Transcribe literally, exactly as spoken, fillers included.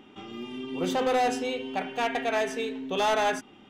వృషభ రాశి, కర్కాటక రాశి, తులారాశి